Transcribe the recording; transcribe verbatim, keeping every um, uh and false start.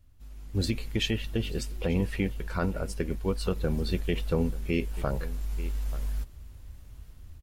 Musikgeschichtlich ist Plainfield bekannt als der Geburtsort der Musikrichtung P-Funk.